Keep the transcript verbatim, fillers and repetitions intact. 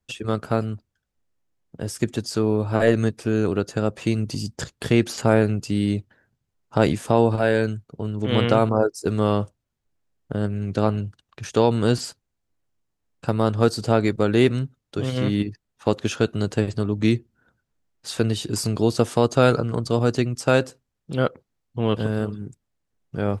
Beispiel, man kann, es gibt jetzt so Heilmittel oder Therapien, die Tr- Krebs heilen, die H I V heilen und wo man Mhm. damals immer ähm, dran gestorben ist, kann man heutzutage überleben durch Mhm. die fortgeschrittene Technologie. Das finde ich ist ein großer Vorteil an unserer heutigen Zeit. Ja, hundert Prozent. Ähm, ja.